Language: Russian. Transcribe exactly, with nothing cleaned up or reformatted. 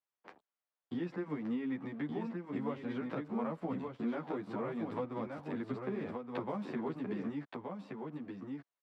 Если вы не элитный бегун, Если вы и ваш результат в марафоне не находится в районе два двадцать или быстрее, то вам сегодня без них, то вам сегодня без них